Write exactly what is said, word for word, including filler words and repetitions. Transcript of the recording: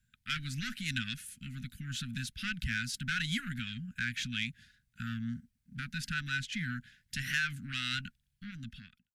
I was lucky enough over the course of this podcast, about a year ago, actually, um, about this time last year, to have Rod on the pod.